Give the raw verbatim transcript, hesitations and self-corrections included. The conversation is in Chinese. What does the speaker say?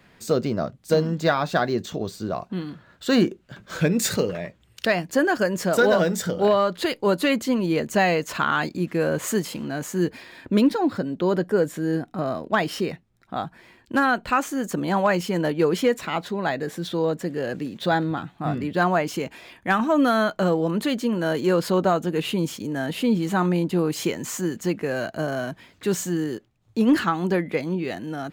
设定了增加下列措施啊，嗯，所以很扯哎、欸。对，真的很扯，真的很扯、欸。我, 我最我最近也在查一个事情呢，是民众很多的个资呃外泄啊。那它是怎么样外泄呢？有一些查出来的是说这个理专嘛，啊，理专外泄。嗯、然后呢，呃，我们最近呢也有收到这个讯息呢，讯息上面就显示这个呃，就是银行的人员呢，